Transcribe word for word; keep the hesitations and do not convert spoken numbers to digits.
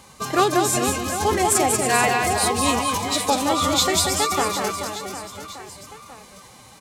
Produzir, comercializar e consumir de forma justa e sustentável.